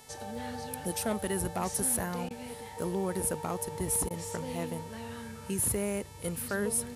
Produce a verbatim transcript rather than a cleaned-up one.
The trumpet is about to sound. The Lord is about to descend from heaven. He said in First